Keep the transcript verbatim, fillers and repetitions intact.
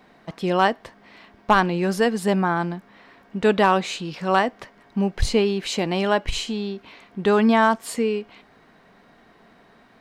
let pan Josef Zeman. Do dalších let mu přejí vše nejlepší, dolňáci